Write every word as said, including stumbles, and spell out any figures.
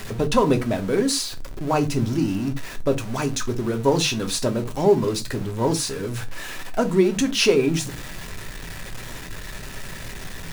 Potomac members, White and Lee, but White with a revulsion of stomach almost convulsive, agreed to change the